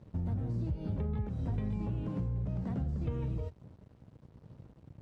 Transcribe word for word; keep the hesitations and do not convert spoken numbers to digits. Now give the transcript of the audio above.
楽しい楽しい楽しい